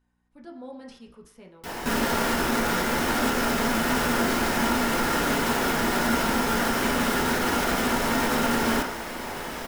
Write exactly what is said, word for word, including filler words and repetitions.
For the moment, he could say no.